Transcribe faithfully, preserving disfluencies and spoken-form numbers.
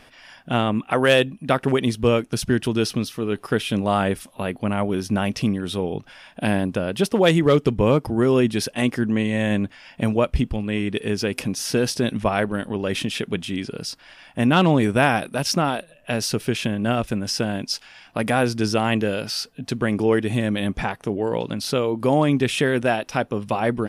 Um, I read Doctor Whitney's book, The Spiritual Disciplines for the Christian Life, like when I was nineteen years old. And uh, just the way he wrote the book really just anchored me in, and what people need is a consistent, vibrant relationship with Jesus. And not only that, that's not as sufficient enough in the sense, like God has designed us to bring glory to him and impact the world. And so going to share that type of vibrant